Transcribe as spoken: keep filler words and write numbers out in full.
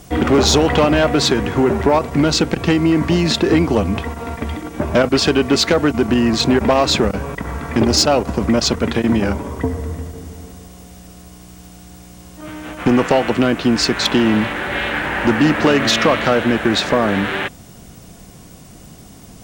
It was Zoltan Abbasid who had brought the Mesopotamian bees to England. Abbasid had discovered the bees near Basra, in the south of Mesopotamia. In the fall of nineteen sixteen, the bee plague struck Hivemaker's farm.